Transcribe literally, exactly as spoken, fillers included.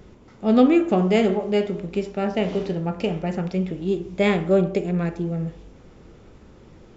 oh normally from there I walk there to Bugis-Plus then I go to the market and buy something to eat then I go and take M R T [one]